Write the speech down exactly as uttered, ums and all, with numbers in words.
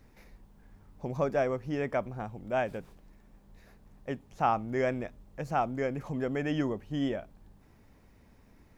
ผมเข้าใจว่าพี่จะกลับมาหาผมได้แต่ไอ้สามเดือนเนี่ยไอ้สามเดือนที่ผมจะไม่ได้อยู่กับพี่อ่ะ